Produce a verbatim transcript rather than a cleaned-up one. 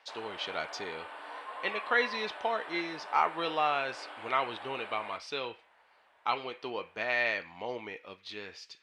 story should I tell? And the craziest part is I realized when I was doing it by myself, I went through a bad moment of just